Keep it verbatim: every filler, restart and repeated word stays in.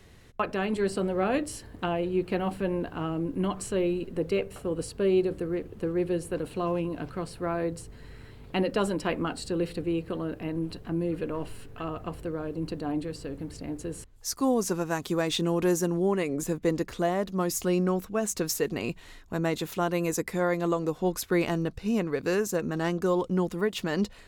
Quite dangerous on the roads. Uh, you can often um, not see the depth or the speed of the, ri- the rivers that are flowing across roads, and it doesn't take much to lift a vehicle and uh, move it off, uh, off the road into dangerous circumstances. Scores of evacuation orders and warnings have been declared, mostly northwest of Sydney, where major flooding is occurring along the Hawkesbury and Nepean rivers at Menangle, North Richmond,